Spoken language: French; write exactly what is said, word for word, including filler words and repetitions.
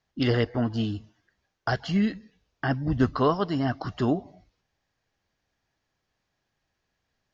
Il répondit: « As-tu un bout de corde et un couteau?